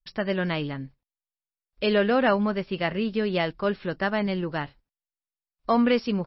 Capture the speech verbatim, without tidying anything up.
costa de Long Island. El olor a humo de cigarrillo y a alcohol flotaba en el lugar. Hombres y mujeres